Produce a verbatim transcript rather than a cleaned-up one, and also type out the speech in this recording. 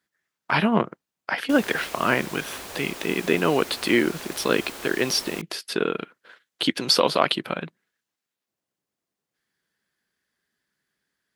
I don't I feel like they're fine with they they they know what to do. It's like their instinct to keep themselves occupied.